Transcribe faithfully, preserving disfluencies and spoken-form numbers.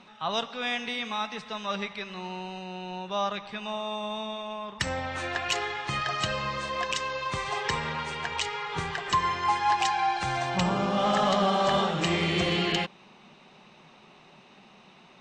അവർക്ക് വേണ്ടി മാധ്യസ്ഥം വഹിക്കുന്നു. ബാറക്കുമോർ.